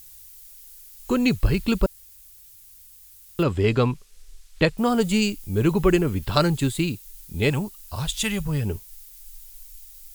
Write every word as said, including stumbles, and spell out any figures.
కొన్ని బైక్ల వేగం, టెక్నాలజీ మెరుగుపడిన విధానం చూసి నేను ఆశ్చర్యపోయాను.